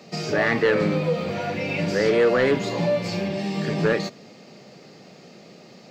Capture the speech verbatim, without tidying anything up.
Random radio waves converts